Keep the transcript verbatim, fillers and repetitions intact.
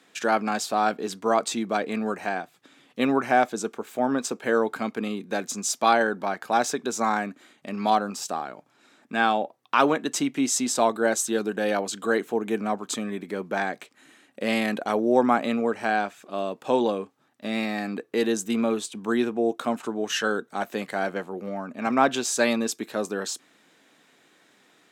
Stravnice five is brought to you by Inward Half. Inward Half is a performance apparel company that's inspired by classic design and modern style. Now, I went to T P C Sawgrass the other day. I was grateful to get an opportunity to go back, and I wore my Inward Half uh, polo, and it is the most breathable, comfortable shirt I think I've ever worn. And I'm not just saying this because they're a